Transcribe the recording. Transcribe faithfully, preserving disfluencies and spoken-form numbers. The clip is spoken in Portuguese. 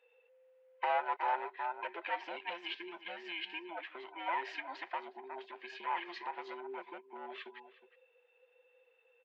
É porque assim, existem, existem múltiplas. Mas se você faz um concurso oficial, você está fazendo um concurso.